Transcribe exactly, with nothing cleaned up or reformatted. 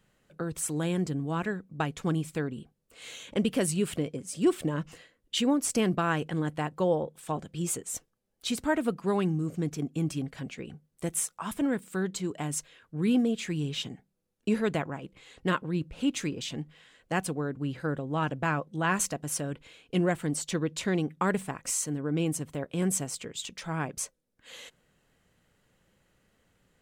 Earth's land and water by twenty thirty. And because Yufna is Yufna, she won't stand by and let that goal fall to pieces. She's part of a growing movement in Indian country that's often referred to as rematriation. You heard that right, not repatriation. That's a word we heard a lot about last episode in reference to returning artifacts and the remains of their ancestors to tribes.